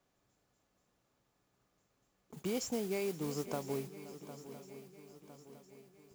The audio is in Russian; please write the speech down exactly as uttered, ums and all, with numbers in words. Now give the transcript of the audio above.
песня я иду за тобой